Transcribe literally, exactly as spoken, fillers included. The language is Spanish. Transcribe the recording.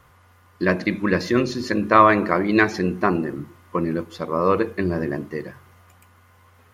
La tripulación se sentaba en cabinas en tándem, con el observador en la delantera.